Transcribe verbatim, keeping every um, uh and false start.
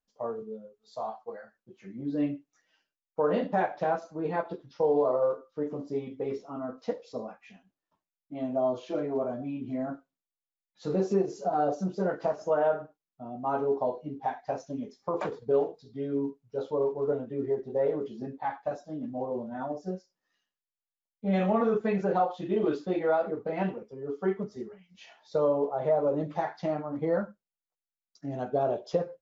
part of the software that you're using. For an impact test, we have to control our frequency based on our tip selection. And I'll show you what I mean here. So this is a SimCenter Test Lab uh, module called impact testing. It's purpose built to do just what we're going to do here today, which is impact testing and modal analysis. And one of the things that helps you do is figure out your bandwidth or your frequency range. So I have an impact hammer here, and I've got a tip